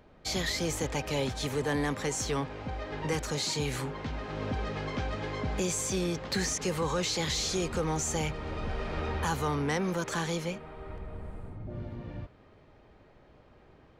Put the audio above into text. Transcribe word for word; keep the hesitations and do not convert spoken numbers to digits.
Cherchez cet accueil qui vous donne l'impression d'être chez vous. Et si tout ce que vous recherchiez commençait avant même votre arrivée ?